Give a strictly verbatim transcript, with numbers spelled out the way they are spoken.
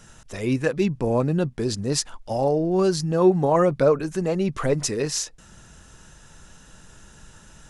They that be born in a business always know more about it than any prentice.